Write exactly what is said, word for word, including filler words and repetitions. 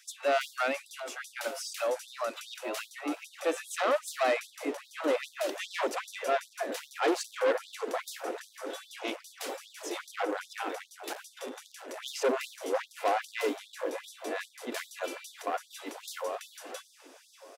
the running sounds are kind of so fun to feel like, because it sounds like it really is. I used to order your bike run. See if I run down. So like five K, you know, you have like five people show up.